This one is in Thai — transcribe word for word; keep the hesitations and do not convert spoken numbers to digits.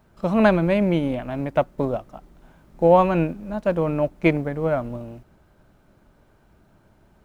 คือข้างในมันไม่มีอ่ะมันมีแต่เปลือกอ่ะกูว่ามันน่าจะโดนนกกินไปด้วยอ่ะมึง